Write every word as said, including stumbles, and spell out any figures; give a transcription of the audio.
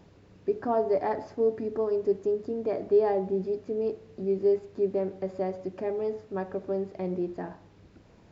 because the apps fool people into thinking that they are legitimate users give them access to cameras microphones and data